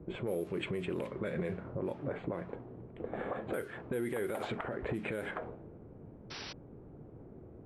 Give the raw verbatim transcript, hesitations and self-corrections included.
small, which means you're letting in a lot less light. So there we go, that's a Praktica